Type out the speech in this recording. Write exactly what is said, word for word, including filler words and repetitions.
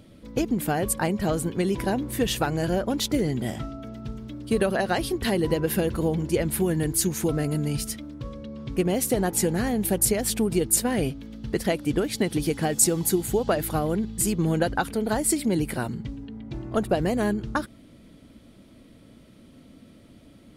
Ebenfalls tausend Milligramm für Schwangere und Stillende. Jedoch erreichen Teile der Bevölkerung die empfohlenen Zufuhrmengen nicht. Gemäß der nationalen Verzehrsstudie zwei beträgt die durchschnittliche Calciumzufuhr bei Frauen siebenhundertachtunddreißig Milligramm und bei Männern